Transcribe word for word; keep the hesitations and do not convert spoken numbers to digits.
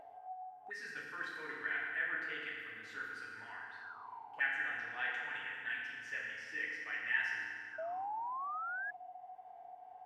This is the first photograph ever taken from the surface of Mars, captured on July twentieth, nineteen seventy-six by NASA's